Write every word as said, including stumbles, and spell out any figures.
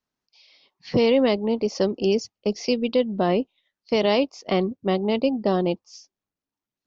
Ferrimagnetism is exhibited by ferrites and magnetic garnets.